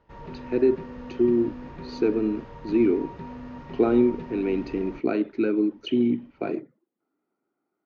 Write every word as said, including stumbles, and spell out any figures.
It's headed two seven zero. Climb and maintain flight level three five.